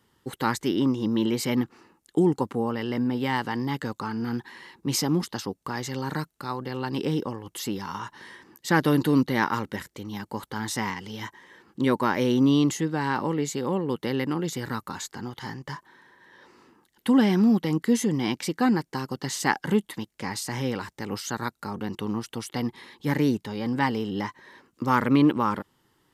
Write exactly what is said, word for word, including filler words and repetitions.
puhtaasti inhimillisen, ulkopuolellemme jäävän näkökannan, missä mustasukkaisella rakkaudellani ei ollut sijaa. Saatoin tuntea Albertinia kohtaan sääliä, joka ei niin syvää olisi ollut, ellen olisi rakastanut häntä. Tulee muuten kysyneeksi, kannattaako tässä rytmikkäässä heilahtelussa rakkauden tunnustusten ja riitojen välillä varmin var